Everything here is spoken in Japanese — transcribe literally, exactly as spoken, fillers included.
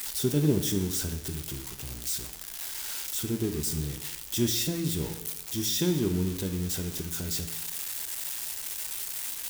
それだけでも注目されているということなんですよ。それでですね、じゅっしゃ以上じゅっしゃ以上モニタリングされている会社